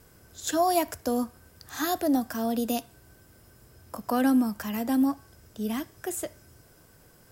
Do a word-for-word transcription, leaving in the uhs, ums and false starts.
生薬とハーブの香りで心も体もリラックス。